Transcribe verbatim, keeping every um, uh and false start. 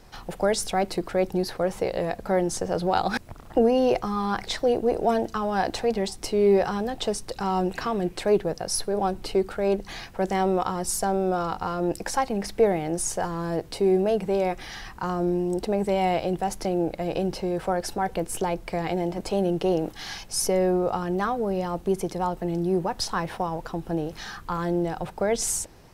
Of course, try to create newsworthy uh, occurrences as well. We uh, actually we want our traders to uh, not just um, come and trade with us. We want to create for them uh, some uh, um, exciting experience uh, to make their um, to make their investing uh, into forex markets like uh, an entertaining game. So uh, now we are busy developing a new website for our company, and uh, of course,